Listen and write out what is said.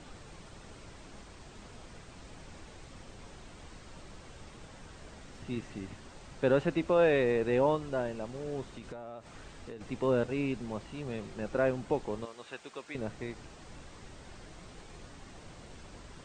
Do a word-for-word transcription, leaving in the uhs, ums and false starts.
Sí, sí. Pero ese tipo de, de onda en la música, el tipo de ritmo, así, me, me atrae un poco. No, no sé, ¿tú qué opinas? ¿Qué,